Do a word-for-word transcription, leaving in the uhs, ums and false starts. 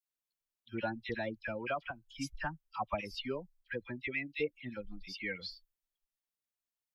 Durante la dictadura franquista apareció frecuentemente en los noticieros.